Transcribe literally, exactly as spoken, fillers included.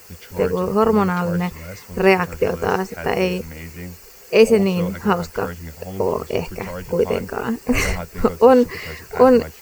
hormonaalinen reaktio taas, että ei, ei se niin hauska ole ehkä kuitenkaan. on, on